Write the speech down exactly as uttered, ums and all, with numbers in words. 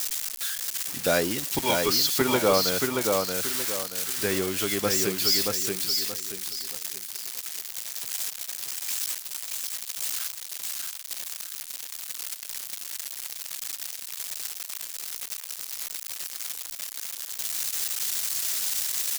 E daí, pô, daí super pô, legal, né? Super legal, né? Super legal, né? Daí eu joguei bastante, eu joguei bastante, joguei bastante, joguei bastante.